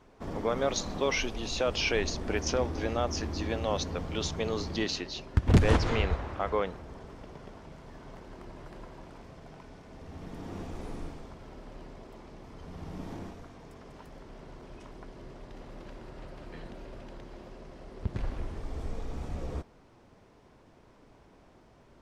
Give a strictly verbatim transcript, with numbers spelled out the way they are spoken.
Угломер сто шестьдесят шесть, прицел двенадцать девяносто, плюс-минус десять, пять мин, огонь.